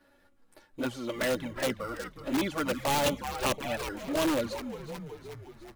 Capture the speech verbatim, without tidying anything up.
This is American paper, and these were the five top answers. One was